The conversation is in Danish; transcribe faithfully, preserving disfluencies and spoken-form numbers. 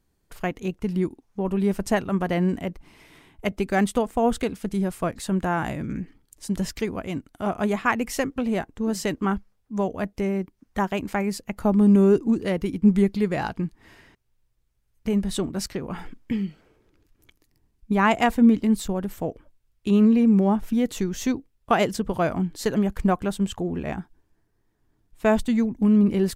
fra et ægte liv, hvor du lige har fortalt om, hvordan at, at det gør en stor forskel for de her folk, som der, øhm, som der skriver ind. Og, og jeg har et eksempel her, du har sendt mig, hvor at, øh, der rent faktisk er kommet noget ud af det i den virkelige verden. Det er en person, der skriver: Jeg er familiens sorte får. Enlig mor fireogtyve syv og altid på røven, selvom jeg knokler som skolelærer. Første jul uden min elskede